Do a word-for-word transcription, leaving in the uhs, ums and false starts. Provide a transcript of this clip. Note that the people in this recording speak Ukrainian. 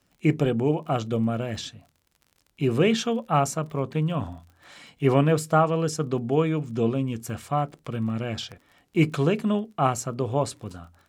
і прибув аж до Мареші. І вийшов Аса проти нього, і вони вставилися до бою в долині Цефат при Мареші. І кликнув Аса до Господа,